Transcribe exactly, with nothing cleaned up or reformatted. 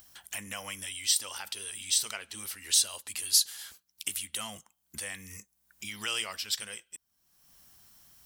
and knowing that you still have to, you still got to do it for yourself, because if you don't, then you really are just going to